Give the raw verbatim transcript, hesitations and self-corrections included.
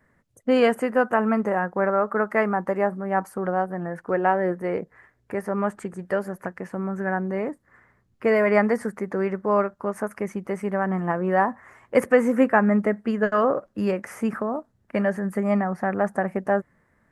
Sí, estoy totalmente de acuerdo. Creo que hay materias muy absurdas en la escuela desde que somos chiquitos hasta que somos grandes, que deberían de sustituir por cosas que sí te sirvan en la vida. Específicamente pido y exijo que nos enseñen a usar las tarjetas